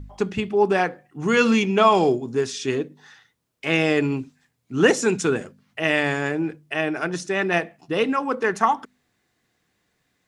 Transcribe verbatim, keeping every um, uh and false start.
to people that really know this shit and listen to them and and understand that they know what they're talking